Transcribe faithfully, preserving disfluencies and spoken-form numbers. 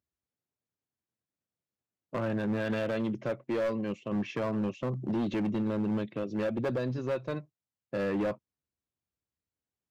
Aynen, yani herhangi bir takviye almıyorsan, bir şey almıyorsan iyice bir dinlendirmek lazım. Ya bir de bence zaten e,